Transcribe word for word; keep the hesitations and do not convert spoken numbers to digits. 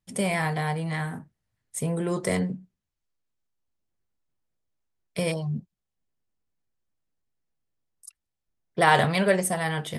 ¿Viste? A la harina sin gluten. Eh, claro, miércoles a la noche.